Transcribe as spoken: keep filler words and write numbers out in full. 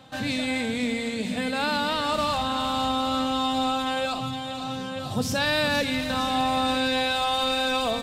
فيه لا راية حسين